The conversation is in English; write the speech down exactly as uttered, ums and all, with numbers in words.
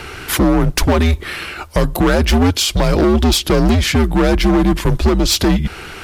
four and twenty are graduates. My oldest, Alicia, graduated from Plymouth State